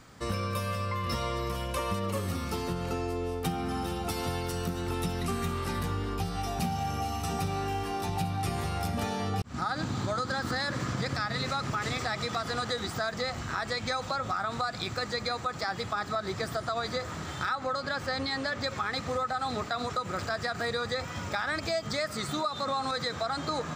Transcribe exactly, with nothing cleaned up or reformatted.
હાલ વડોદરા શહેર જે કારેલીબાગ પાણીની ટાંકી પાસેનો જે વિસ્તાર છે, આ જગ્યા ઉપર વારંવાર એક જ જગ્યા ઉપર ચારથી પાંચ વાર લીકેજ થતા હોય છે। આ વડોદરા શહેરની અંદર જે પાણી પુરવઠાનો મોટા મોટો ભ્રષ્ટાચાર થઈ રહ્યો છે, કારણ કે જે શીશુ વાપરવાનું હોય છે પરંતુ